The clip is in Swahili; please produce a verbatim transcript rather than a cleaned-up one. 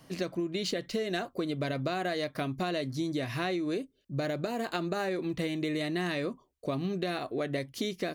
litakurudisha tena kwenye barabara ya Kampala Jinja Highway, barabara ambayo mtaendelea nayo kwa muda wa dakika